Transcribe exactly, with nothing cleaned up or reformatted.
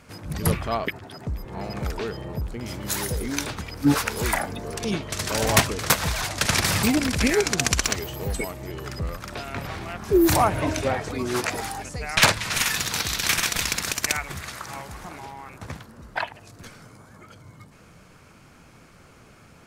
He's up top. I don't know where. I think he's with you. Don't watch it. He didn't kill me. Nigga stole my heal, bro. Why? Exactly. Got him. Oh, come on.